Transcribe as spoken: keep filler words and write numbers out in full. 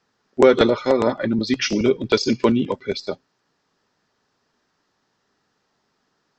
Guadalajara eine Musikschule und das Sinfonieorchester.